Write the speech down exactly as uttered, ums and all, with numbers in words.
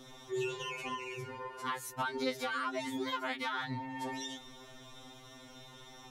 A sponge's job is never done.